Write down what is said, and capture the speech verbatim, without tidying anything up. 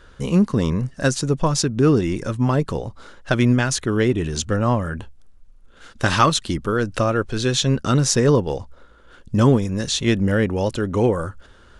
the inkling as to the possibility of Michael having masqueraded as Bernard. The housekeeper had thought her position unassailable, knowing that she had married Walter Gore,